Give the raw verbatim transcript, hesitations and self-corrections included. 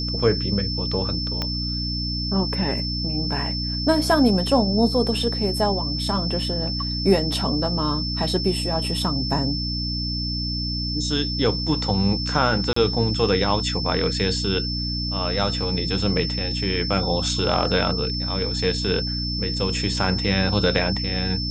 会比美国多很多。OK， 明白。那像你们这种工作都是可以在网上就是远程的吗？还是必须要去上班？其实有不同看这个工作的要求吧，有些是呃要求你就是每天去办公室啊这样子，然后有些是每周去三天或者两天